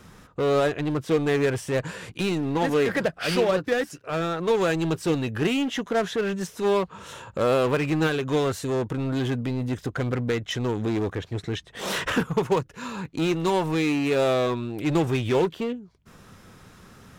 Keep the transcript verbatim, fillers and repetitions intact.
э, анимационная версия, и новый, как это? Анима... Шо опять? Э, новый анимационный Гринч, укравший Рождество. Э, в оригинале голос его принадлежит Бенедикту Камбербэтчу, но вы его, конечно, не услышите. Вот. И новый, э, и новые елки.